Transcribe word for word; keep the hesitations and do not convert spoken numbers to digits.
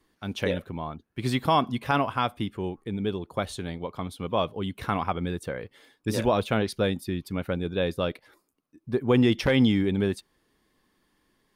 and chain yeah. of command, because you can't, you cannot have people in the middle questioning what comes from above, or you cannot have a military. This yeah. is what I was trying to explain to, to my friend the other day, is like, th when they train you in the military,